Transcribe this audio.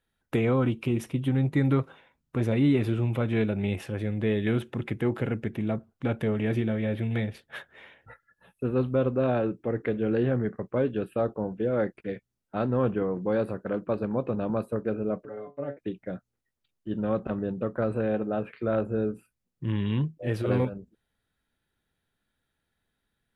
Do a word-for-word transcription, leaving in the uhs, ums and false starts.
peor y que es que yo no entiendo, pues ahí eso es un fallo de la administración de ellos, porque tengo que repetir la, la teoría si la vi hace un mes. Eso es verdad, porque yo le dije a mi papá y yo estaba confiado de que, ah, no, yo voy a sacar el pase moto, nada más tengo que hacer la prueba práctica. Y no, también toca hacer las clases Mm, en eso, presencial.